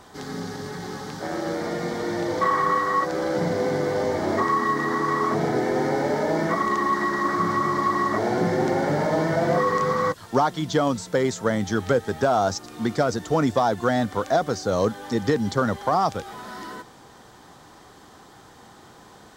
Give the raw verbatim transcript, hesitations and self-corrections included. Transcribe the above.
Rocky Jones Space Ranger bit the dust because at twenty-five grand per episode, it didn't turn a profit.